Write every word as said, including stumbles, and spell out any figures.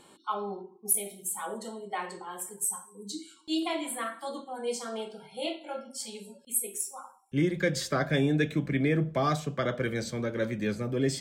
ao um centro de saúde, a unidade básica de saúde, e realizar todo o planejamento reprodutivo e sexual. Lírica destaca ainda que o primeiro passo para a prevenção da gravidez na adolescência